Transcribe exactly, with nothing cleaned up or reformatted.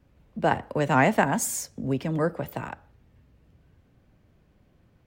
But with I F S, we can work with that.